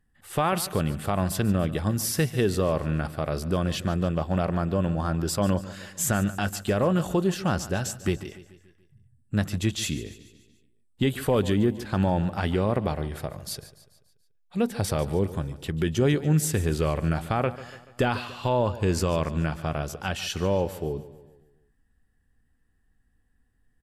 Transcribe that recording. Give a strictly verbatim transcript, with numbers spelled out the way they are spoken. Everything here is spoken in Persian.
فرض کنیم فرانسه ناگهان سه هزار نفر از دانشمندان و هنرمندان و مهندسان و صنعتگران خودش رو از دست بده. نتیجه چیه؟ یک فاجعه تمام عیار برای فرانسه. حالا تصور کنید که به جای اون سه هزار نفر ده ها هزار نفر از اشراف و